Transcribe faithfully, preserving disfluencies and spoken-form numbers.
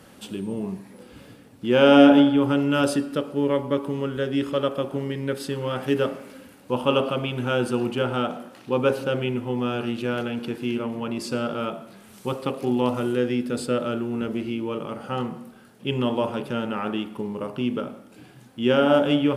مسلمون يا أيها الناس اتقوا ربكم الذي خلقكم من نفس واحدة وخلق منها زوجها وبث منهما رجالا كثيرا ونساء واتقوا الله الذي تساءلون به والأرحام إن الله كان عليكم رقيبا يا أيها